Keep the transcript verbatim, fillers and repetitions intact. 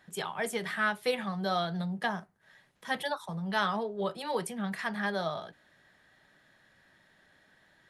脚，而且他非常的能干，他真的好能干。然后我因为我经常看他的